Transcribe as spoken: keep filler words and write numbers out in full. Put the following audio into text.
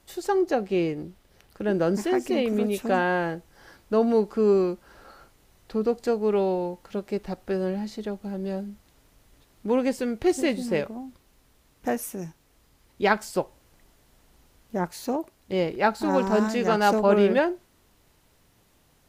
추상적인 그런 넌센스의 의미니까 그렇죠. 너무 그 도덕적으로 그렇게 답변을 하시려고 하면 모르겠으면 패스해 주세요. 패스. 약속. 약속? 예, 약속을 아, 던지거나 약속을... 버리면